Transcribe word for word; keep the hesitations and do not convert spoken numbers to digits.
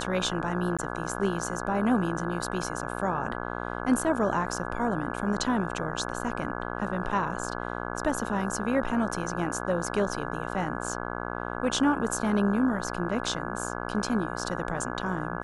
alteration by means of these leaves is by no means a new species of fraud, and several Acts of Parliament from the time of George the Second have been passed, specifying severe penalties against those guilty of the offence, which, notwithstanding numerous convictions, continues to the present time.